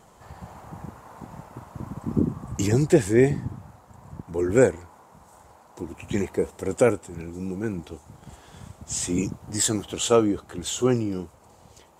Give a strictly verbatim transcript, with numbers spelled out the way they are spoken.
Y antes de volver, porque tú tienes que despertarte en algún momento, si dicen nuestros sabios que el sueño